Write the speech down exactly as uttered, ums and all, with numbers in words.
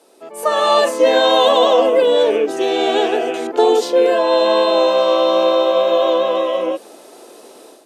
洒向人间都是爱。